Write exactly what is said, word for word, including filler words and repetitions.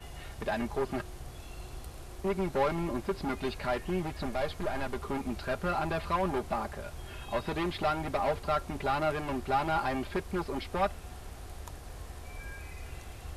Mit einem großen Bäumen und Sitzmöglichkeiten, wie zum Beispiel einer begrünten Treppe an der Frauenlobbarke. Außerdem schlagen die beauftragten Planerinnen und Planer einen Fitness- und Sport